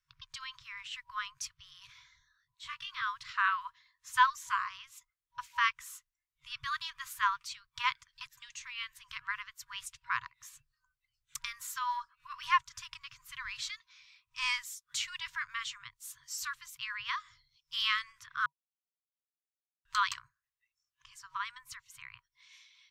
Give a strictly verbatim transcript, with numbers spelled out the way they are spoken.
doing here is you're going to be checking out how cell size affects the ability of the cell to get its nutrients and get rid of its waste products. And so what we have to take into consideration is two different measurements, surface area and um, volume. Okay, so volume and surface area.